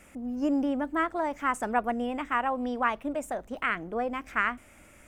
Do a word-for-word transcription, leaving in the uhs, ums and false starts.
ยินดีมากๆเลยค่ะสำหรับวันนี้นะคะเรามีไวน์ขึ้นไปเสิร์ฟที่อ่างด้วยนะคะ